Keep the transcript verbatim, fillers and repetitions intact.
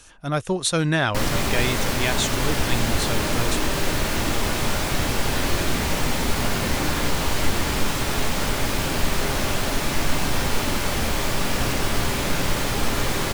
and I thought so now as I gazed at the asteroid clinging so closely.